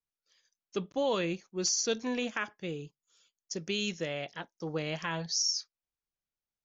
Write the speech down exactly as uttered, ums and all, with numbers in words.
The boy was suddenly happy to be there at the warehouse.